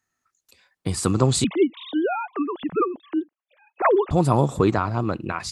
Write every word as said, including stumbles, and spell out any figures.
哎，什么东西可以吃啊？什么东西不能吃？那我通常会回答他们哪些